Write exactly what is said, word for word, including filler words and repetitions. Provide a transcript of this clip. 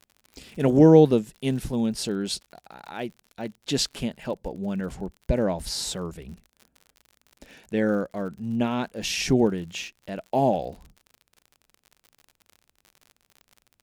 In a world of influencers, I I just can't help but wonder if we're better off serving. There are not a shortage at all